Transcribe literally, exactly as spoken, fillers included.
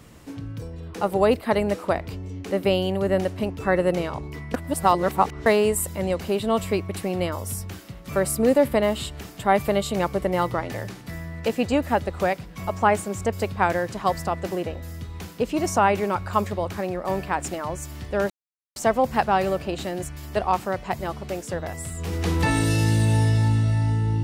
Avoid cutting the quick, the vein within the pink part of the nail. Sprays and the occasional treat between nails. For a smoother finish, try finishing up with a nail grinder. If you do cut the quick, apply some styptic powder to help stop the bleeding. If you decide you're not comfortable cutting your own cat's nails, there are several Pet Value locations that offer a pet nail clipping service.